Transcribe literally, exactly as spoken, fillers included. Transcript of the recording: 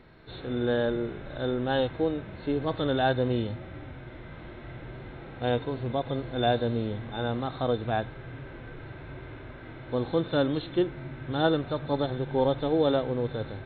ما يكون في بطن الآدمية، ما يكون في بطن الآدمية على ما خرج بعد. والخنثى المشكل ما لم تتضح ذكورته ولا أنوثته.